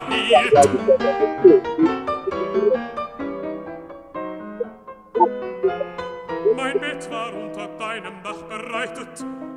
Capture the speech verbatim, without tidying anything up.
Mein Bett war unter deinem Dach bereitet,